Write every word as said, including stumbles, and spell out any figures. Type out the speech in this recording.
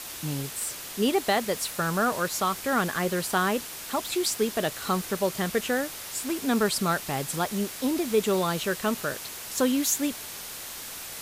needs. Need a bed that's firmer or softer on either side? Helps you sleep at a comfortable temperature? Sleep Number smart beds let you individualize your comfort, so you sleep